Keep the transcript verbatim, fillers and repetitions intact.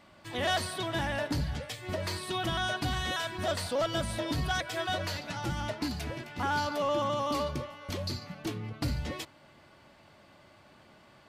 ए सुने सुनावे तो सोल सूता खड़ेगा आवो